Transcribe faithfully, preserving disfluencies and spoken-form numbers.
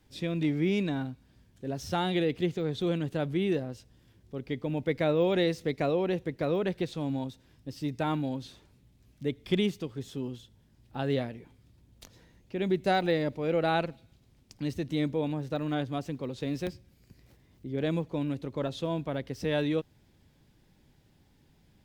acción divina de la sangre de Cristo Jesús en nuestras vidas, porque como pecadores, pecadores, pecadores que somos, necesitamos de Cristo Jesús a diario. Quiero invitarle a poder orar en este tiempo. Vamos a estar una vez más en Colosenses y oremos con nuestro corazón para que sea Dios